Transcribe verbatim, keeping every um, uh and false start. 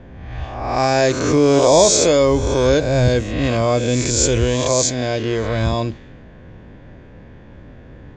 I could also put, uh, you know, I've been considering tossing the idea around